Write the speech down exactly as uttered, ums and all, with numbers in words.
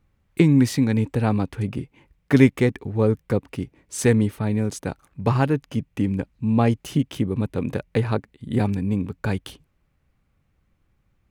ꯏꯪ ꯂꯤꯁꯤꯡ ꯑꯅꯤ ꯇꯔꯥꯃꯥꯊꯣꯏꯒꯤ ꯀ꯭ꯔꯤꯀꯦꯠ ꯋꯥꯔꯜꯗ ꯀꯞꯀꯤ ꯁꯦꯃꯤ-ꯐꯥꯏꯅꯦꯜꯁꯇ ꯚꯥꯔꯠꯀꯤ ꯇꯤꯝꯅ ꯃꯥꯏꯊꯤꯈꯤꯕ ꯃꯇꯝꯗ ꯑꯩꯍꯥꯛ ꯌꯥꯝꯅ ꯅꯤꯡꯕ ꯀꯥꯏꯈꯤ ꯫